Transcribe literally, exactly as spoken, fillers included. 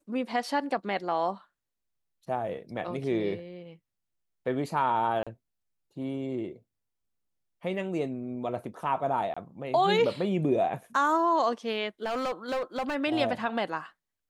มีแพชชั่นกับแมทเหรอใช่แมโอเคทนี่คือเป็นวิชาที่ให้นั่งเรียนวันละสิบคาบก็ได้อะไม่โอ้ยไม่แบบไม่มีเบื่ออ้าวโอเคแล้วแล้วแล้วแล้วทำไมไม่ใช่ เรียนไปทางแมทล่ะ